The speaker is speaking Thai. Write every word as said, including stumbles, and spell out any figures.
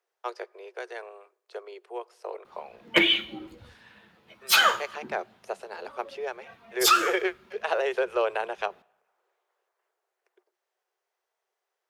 นอกจากนี้ก็ยังจะมีพวกโซนของ คล้ายๆกับศาสนาและความเชื่อไหมหรือ อะไรโซนๆนั้นนะครับ